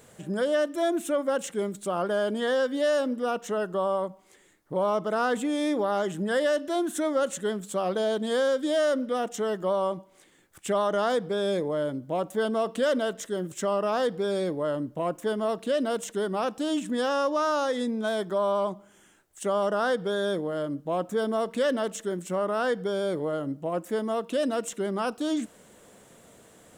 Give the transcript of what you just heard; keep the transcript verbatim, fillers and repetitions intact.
Nie jednym słóweczkiem wcale nie wiem dlaczego. Obraziłaś mnie jednym słóweczkiem, wcale nie wiem dlaczego. Wczoraj byłem pod twym okieneczkiem, wczoraj byłem pod twym okieneczkiem, a tyś miała innego. Wczoraj byłem pod twym okieneczkiem, wczoraj byłem pod twym okieneczkiem, a tyś